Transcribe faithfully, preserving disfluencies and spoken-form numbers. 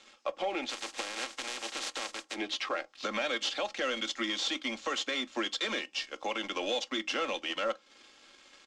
Opponents of the plan have been able to stop it in its tracks. The managed healthcare industry is seeking first aid for its image, according to the Wall Street Journal. The American